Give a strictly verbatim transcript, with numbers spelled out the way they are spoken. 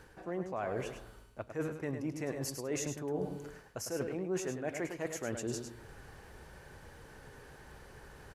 ring pliers, a pivot pin detent installation tool, a set of English and metric hex wrenches,